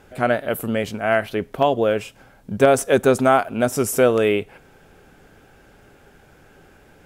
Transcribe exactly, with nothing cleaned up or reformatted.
kind of information I actually publish, does it does not necessarily